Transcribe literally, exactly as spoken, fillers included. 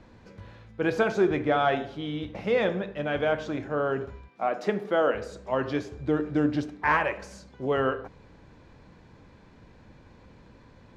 But essentially the guy, he, him, and I've actually heard uh, Tim Ferriss are just, they're, they're just addicts where